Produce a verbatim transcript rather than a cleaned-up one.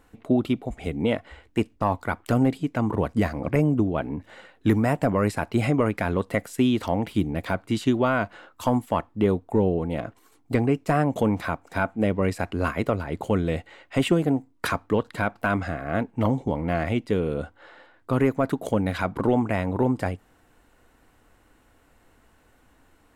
ผู้ที่พบเห็นเนี่ยติดต่อกับเจ้าหน้าที่ตำรวจอย่างเร่งด่วนหรือแม้แต่บริษัทที่ให้บริการรถแท็กซี่ท้องถิ่นนะครับที่ชื่อว่า Comfort Delgro เนี่ยยังได้จ้างคนขับครับในบริษัทหลายต่อหลายคนเลยให้ช่วยกันขับรถครับตามหาน้องห่วงนาให้เจอก็เรียกว่าทุกคนนะครับร่วมแรงร่วมใจ